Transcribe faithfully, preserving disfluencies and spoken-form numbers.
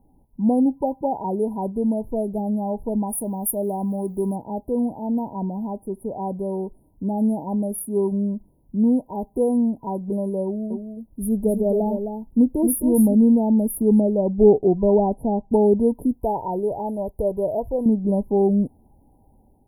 Mɔnukpɔkpɔ alo hadome ƒe ganyawo ƒe masɔmasɔ le amewo dome ate ŋu ana ame hatsotso aɖewo nanye ame siwo ŋu nu ate ŋu agblẽ le wu zi geɖe la, nutosiwo me nunɔamesiwo mele bo o be woatsɔ akpɔ wo ɖokui ta alo anɔ te ɖe eƒe nugblẽƒewo ŋu